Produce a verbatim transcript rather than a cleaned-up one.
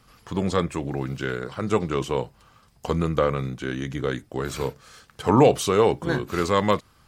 부동산 쪽으로 이제 한정져서 걷는다는 이제 얘기가 있고 해서 별로 없어요. 그, 네. 그래서 아마